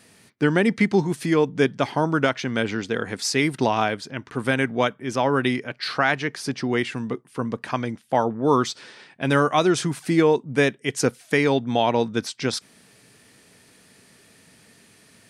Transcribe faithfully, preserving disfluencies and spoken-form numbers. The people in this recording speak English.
There are many people who feel that the harm reduction measures there have saved lives and prevented what is already a tragic situation from becoming far worse. And there are others who feel that it's a failed model that's just